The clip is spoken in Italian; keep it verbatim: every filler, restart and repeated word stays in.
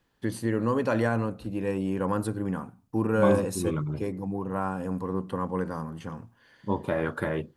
dovessi dire un nome italiano, ti direi Romanzo Criminale, pur eh, Romanzo essere criminale. che Gomorra è un prodotto napoletano, diciamo. Ok, ok.